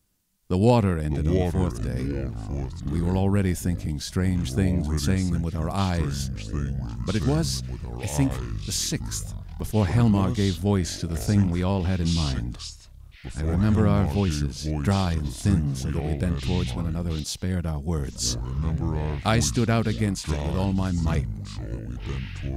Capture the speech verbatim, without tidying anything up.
The water ended on the fourth day. We were already thinking strange things and saying them with our eyes. But it was, I think, the sixth before Helmar gave voice to the thing we all had in mind. I remember our voices, dry and thin, so that we bent towards one another and spared our words. I stood out against it with all my might.